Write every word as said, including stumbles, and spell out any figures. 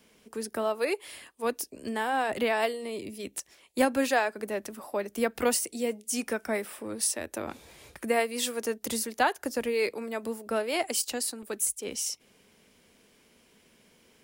из головы вот на реальный вид. Я обожаю, когда это выходит. Я просто, я дико кайфую с этого. Когда я вижу вот этот результат, который у меня был в голове, а сейчас он вот здесь.